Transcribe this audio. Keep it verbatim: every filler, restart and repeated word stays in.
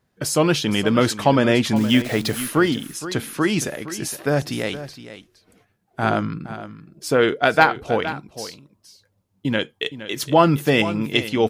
Astonishingly, the most common age in the U K to freeze, to freeze eggs is thirty-eight. Um, so at that point, you know, it's one thing if you're